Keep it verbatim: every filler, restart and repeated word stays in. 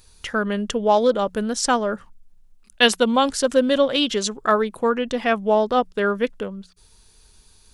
determined to wall it up in the cellar, as the monks of the Middle Ages are recorded to have walled up their victims.